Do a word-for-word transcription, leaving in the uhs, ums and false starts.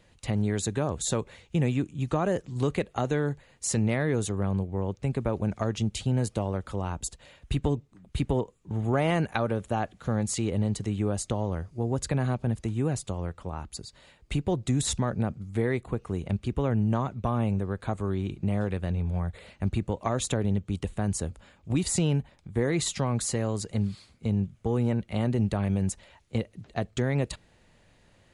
ten years ago. So, you know, you, you got to look at other scenarios around the world. Think about when Argentina's dollar collapsed. People people ran out of that currency and into the U S dollar. Well, what's going to happen if the U S dollar collapses? People do smarten up very quickly, and people are not buying the recovery narrative anymore, and people are starting to be defensive. We've seen very strong sales in, in bullion and in diamonds at, at during a time